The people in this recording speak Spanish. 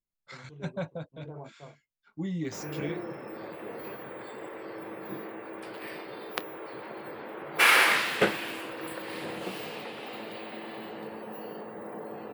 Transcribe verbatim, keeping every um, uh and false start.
Oui, est-ce que